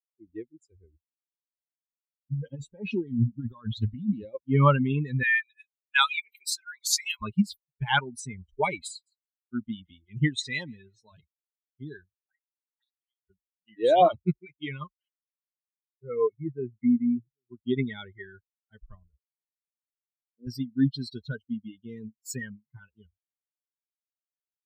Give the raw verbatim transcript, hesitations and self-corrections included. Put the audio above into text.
be given to him. Especially in regards to B B O, you know what I mean? And then, now even considering Sam, like, he's battled Sam twice for B B, and here Sam is, like, here. Yeah. You know? So, he says, B B, we're getting out of here, I promise. As he reaches to touch B B again, Sam kind of, you know,